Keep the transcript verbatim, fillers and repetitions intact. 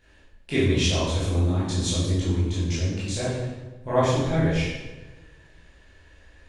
"Give me shelter for the night and something to eat and drink," he said, "or I shall perish."